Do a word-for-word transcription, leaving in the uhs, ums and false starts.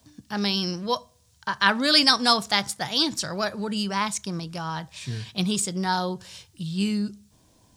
I mean, what? I really don't know if that's the answer. What What are you asking me, God? Sure. And he said, no, you